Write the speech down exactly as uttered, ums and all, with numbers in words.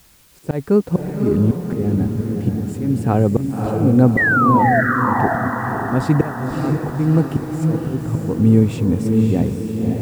Cycle ꯊꯧꯕꯒꯤ ꯂꯨꯞ ꯀꯌꯥꯅ ꯐꯤꯅ ꯁꯦꯝ ꯁꯥꯔꯕ ꯊꯧꯅꯅꯕ ꯑꯃ ꯄꯥꯡꯊꯣꯛꯏ꯫ ꯃꯁꯤꯗ ꯂꯝ ꯈꯨꯗꯤꯡꯃꯛꯀꯤ ꯁꯥꯏꯀꯜ ꯊꯧꯕ ꯃꯤꯑꯣꯏꯁꯤꯡ ꯑꯁꯤ ꯌꯥꯏ꯫